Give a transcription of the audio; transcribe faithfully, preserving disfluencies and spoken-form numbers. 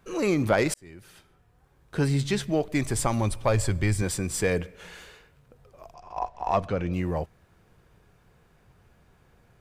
Really invasive, because he's just walked into someone's place of business and said, I've got a new role.